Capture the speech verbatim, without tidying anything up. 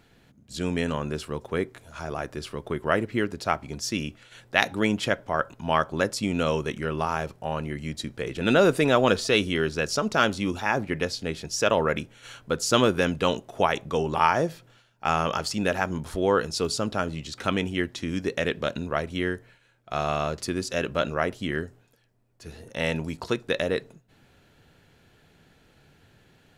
zoom in on this real quick, highlight this real quick. Right up here at the top, you can see that green check mark lets you know that you're live on your YouTube page. And another thing I want to say here is that sometimes you have your destination set already, but some of them don't quite go live. Uh, I've seen that happen before. And so sometimes you just come in here to the edit button right here, uh, to this edit button right here, to, and we click the edit.